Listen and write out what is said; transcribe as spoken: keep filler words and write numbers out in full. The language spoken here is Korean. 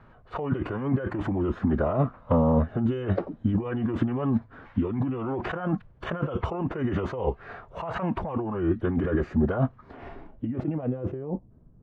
서울대 경영대학 교수 모셨습니다. 어, 현재 이관희 교수님은 연구원으로 캐난, 캐나다 토론토에 계셔서 화상통화로 오늘 연결하겠습니다. 이 교수님 안녕하세요.